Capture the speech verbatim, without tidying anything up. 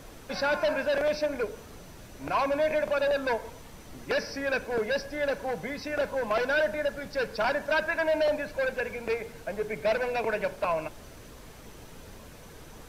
శాతం రిజర్వేషన్లు నామినేటెడ్ పదవుల్లో ఎస్సీలకు ఎస్టీలకు బీసీలకు మైనారిటీలకు ఇచ్చే చారిత్రాత్మక నిర్ణయం తీసుకోవడం జరిగింది అని చెప్పి గర్వంగా కూడా చెప్తా ఉన్నా.